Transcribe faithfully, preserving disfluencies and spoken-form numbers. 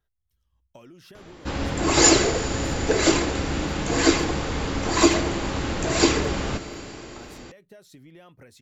Olusegun as elected civilian president.